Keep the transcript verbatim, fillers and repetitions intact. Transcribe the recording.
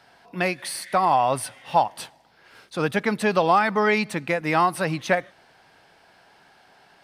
Makes stars hot. So they took him to the library to get the answer. He checked